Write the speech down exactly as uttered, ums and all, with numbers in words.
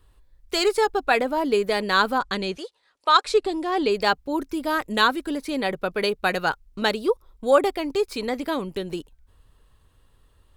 తెరచాప పడవ లేదా నావ అనేది పాక్షికంగా లేదా పూర్తిగా నావికులచే నడపబడే పడవ మరియు ఓడ కంటే చిన్నదిగా ఉంటుంది.